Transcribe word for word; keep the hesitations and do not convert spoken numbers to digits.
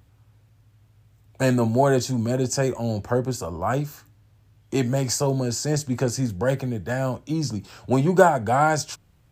And the more that you meditate on purpose of life, it makes so much sense because he's breaking it down easily. When you got God's